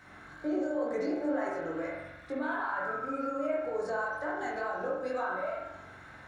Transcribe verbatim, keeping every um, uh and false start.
ပြည်သူကိုဂတိပြုလိုက်သလိုပဲဒီမှာဒီပြည်သူရဲ့ကိုစားတတ်နိုင်တော့လုပ်ပေးပါမယ်